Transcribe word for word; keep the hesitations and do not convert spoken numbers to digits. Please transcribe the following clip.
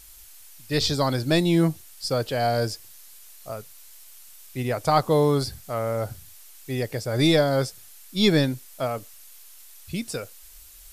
dishes on his menu, such as uh, birria tacos, uh, birria quesadillas, even uh, pizza.